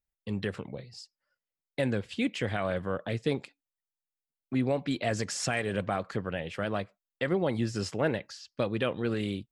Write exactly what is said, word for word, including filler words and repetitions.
in different ways. In the future, however, I think we won't be as excited about Kubernetes, right? Like everyone uses Linux, but we don't really